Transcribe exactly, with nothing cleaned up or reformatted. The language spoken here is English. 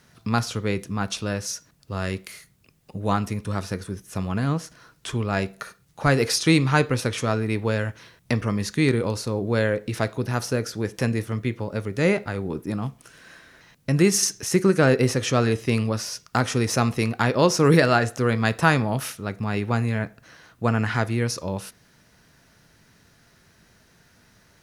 masturbate, much less like wanting to have sex with someone else, to like quite extreme hypersexuality where and promiscuity also, where if I could have sex with ten different people every day, I would, you know. And this cyclical asexuality thing was actually something I also realized during my time off, like my one year, one and a half years off.